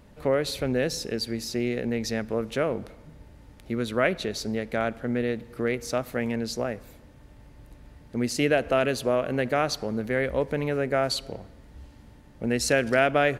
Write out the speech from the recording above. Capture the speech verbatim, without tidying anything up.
Of course, from this is we see an example of Job. He was righteous, and yet God permitted great suffering in his life. And we see that thought as well in the gospel, in the very opening of the gospel. When they said, "Rabbi,